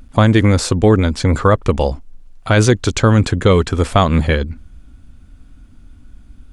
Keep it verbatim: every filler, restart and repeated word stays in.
Finding the subordinates incorruptible, Isaac determined to go to the fountainhead.